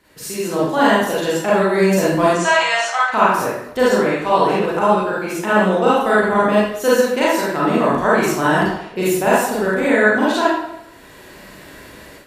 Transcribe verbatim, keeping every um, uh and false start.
Seasonal plants such as evergreens and poinsettias are toxic. Desiree Colley with Albuquerque's Animal Welfare Department says if guests are coming or parties planned, it's best to prepare much like